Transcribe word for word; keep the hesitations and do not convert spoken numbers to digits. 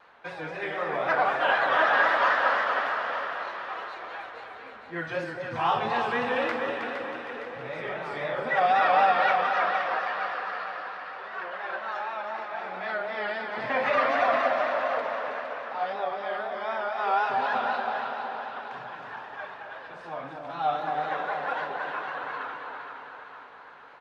You're just you're probably just busy.